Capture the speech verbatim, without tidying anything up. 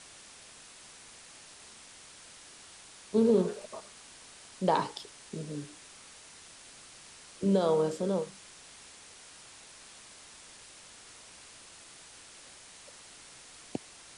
Uhum. Dark. Uhum. Não, essa não.